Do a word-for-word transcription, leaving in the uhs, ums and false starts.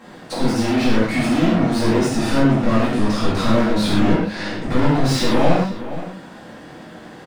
On se dirige à la cuverie où vous allez, Stéphane, nous parler de votre travail dans ce lieu. Et pendant qu'on s'y rend,